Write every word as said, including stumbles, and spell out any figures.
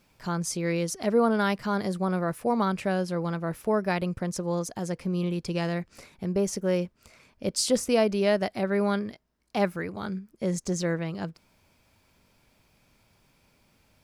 Icon series. Everyone an icon is one of our four mantras or one of our four guiding principles as a community together. And basically, it's just the idea that everyone, everyone is deserving of